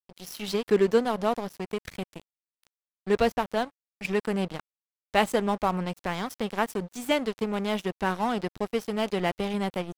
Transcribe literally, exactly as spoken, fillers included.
du sujet que le donneur d'ordre souhaitait traiter. Le postpartum, je le connais bien. Pas seulement par mon expérience, mais grâce aux dizaines de témoignages de parents et de professionnels de la périnatalité